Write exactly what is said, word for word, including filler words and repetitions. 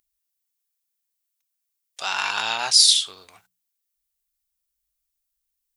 Paso.